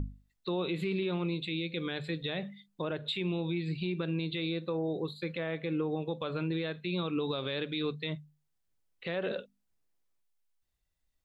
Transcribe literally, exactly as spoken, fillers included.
तो इसीलिए होनी चाहिए कि मैसेज जाए, और अच्छी मूवीज ही बननी चाहिए, तो उससे क्या है कि लोगों को पसंद भी आती हैं और लोग अवेयर भी होते हैं। खैर।